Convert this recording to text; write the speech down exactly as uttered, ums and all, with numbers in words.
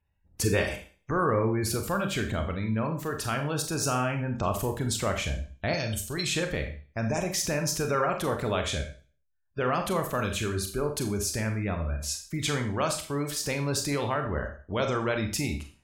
Today, Burrow is a furniture company known for timeless design and thoughtful construction, and free shipping, and that extends to their outdoor collection. Their outdoor furniture is built to withstand the elements, featuring rust-proof stainless steel hardware, weather-ready teak,